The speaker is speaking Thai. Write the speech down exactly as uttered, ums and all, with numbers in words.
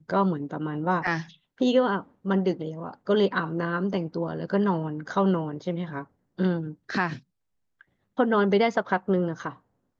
ก็เหมือนประมาณว่า ค่ะ พี่ก็ว่ามันดึกแล้วอะก็เลยอาบน้ำแต่งตัวแล้วก็นอนเข้านอนใช่ไหมคะอืมค่ะ พอนอนไปได้สักพักหนึ่งอะค่ะ